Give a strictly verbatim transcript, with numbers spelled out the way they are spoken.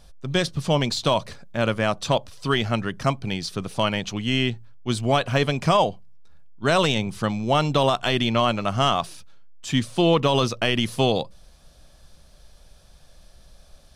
The best performing stock out of our top three hundred companies for the financial year was Whitehaven Coal, rallying from one dollar eighty-nine and a half to four dollars eighty-four.